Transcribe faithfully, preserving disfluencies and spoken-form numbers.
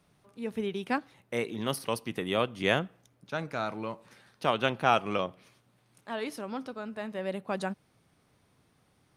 Io Federica. E il nostro ospite di oggi è? Giancarlo. Ciao Giancarlo. Allora, io sono molto contenta di avere qua Giancarlo.